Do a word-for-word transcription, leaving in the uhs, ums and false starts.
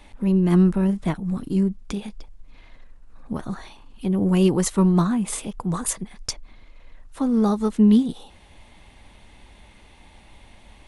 remember that what you did, well, in a way it was for my sake, wasn't it? For love of me.